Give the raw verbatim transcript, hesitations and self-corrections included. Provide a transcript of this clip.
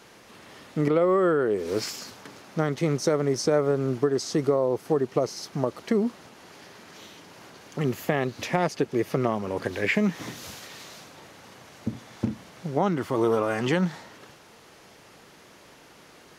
Glorious nineteen seventy-seven British Seagull forty plus Mark two in fantastically phenomenal condition. Wonderful little engine.